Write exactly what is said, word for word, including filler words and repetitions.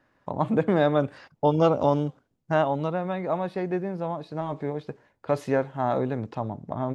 falan değil mi? Hemen onlar on he, onları hemen, ama şey dediğin zaman işte ne yapıyor? İşte kasiyer, ha öyle mi? Tamam.